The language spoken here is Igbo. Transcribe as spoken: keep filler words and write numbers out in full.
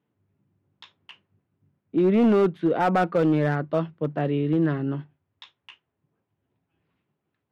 iri na otu agbakọnyere atọ pụtara iri na anọ.